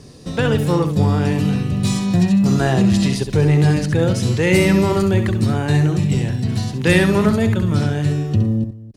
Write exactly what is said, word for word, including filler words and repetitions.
belly full of wine. Her Majesty's a pretty nice girl, someday I'm gonna make her mine, oh yeah, someday I'm gonna make her mine.